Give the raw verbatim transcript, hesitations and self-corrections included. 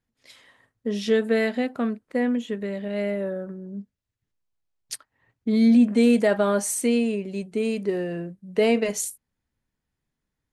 Je verrais comme thème, je verrais euh, l'idée d'avancer, l'idée de d'investir